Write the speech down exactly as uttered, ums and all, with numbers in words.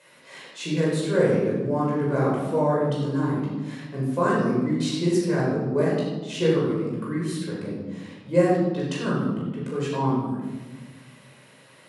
She had strayed and wandered about far into the night, and finally reached his cabin wet, shivering, and grief-stricken, yet determined to push onward.